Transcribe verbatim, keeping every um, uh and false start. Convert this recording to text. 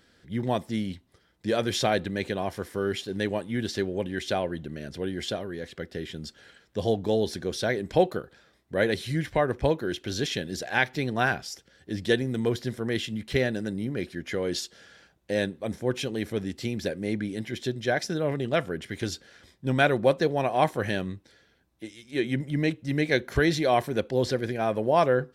You want the the other side to make an offer first, and they want you to say, well, what are your salary demands? What are your salary expectations? The whole goal is to go second. In poker, right? A huge part of poker is position, is acting last, is getting the most information you can, and then you make your choice. And unfortunately for the teams that may be interested in Jackson, they don't have any leverage, because no matter what they want to offer him, you, you, you make you make a crazy offer that blows everything out of the water,